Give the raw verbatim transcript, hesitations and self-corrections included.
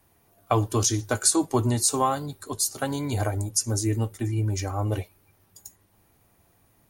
Autoři tak jsou podněcováni k odstranění hranic mezi jednotlivými žánry.